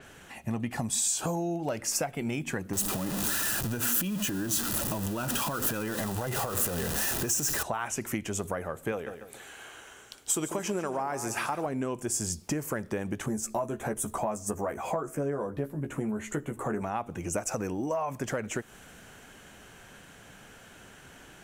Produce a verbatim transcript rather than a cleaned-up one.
and it'll become so like second nature at this point, the features of left heart failure and right heart failure. This is classic features of right heart failure. So the question then arises, how do I know if this is different then between other types of causes of right heart failure or different between restrictive cardiomyopathy? Because that's how they love to try to trick